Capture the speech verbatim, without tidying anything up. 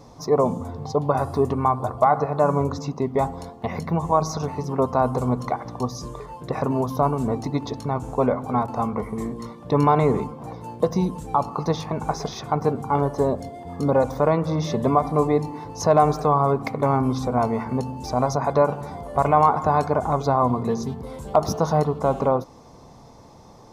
سيروم صبحتو دما بعد حدار منغست إثيوبيا حكم أخبار سر حزب الوتادر متقعد كوسن دحر موسانو نتيجتنا بكل عقنا تامرح دمانيري أتي أبقلت شحن عشر شحنتن عامة مرات فرنجي شلمات نوبيل سلام استوهاوك لما مستر أبي أحمد سلاسة حدار برلمان أتهاجر أبزها ومجلسي أبستخير وتادراو